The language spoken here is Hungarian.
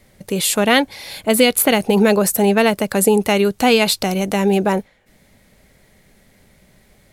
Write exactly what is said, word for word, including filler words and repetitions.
során, ezért szeretnénk megosztani veletek az interjú teljes terjedelmében.